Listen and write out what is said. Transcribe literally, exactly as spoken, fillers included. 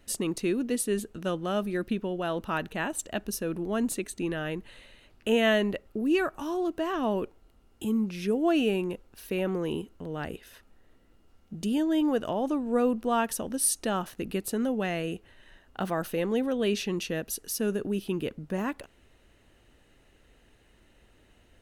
Listening to. This is the Love Your People Well podcast, episode one sixty-nine, and we are all about enjoying family life, dealing with all the roadblocks, all the stuff that gets in the way of our family relationships so that we can get back